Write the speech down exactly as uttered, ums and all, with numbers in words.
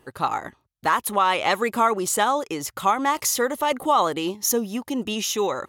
car. That's why every car we sell is CarMax certified quality, so you can be sure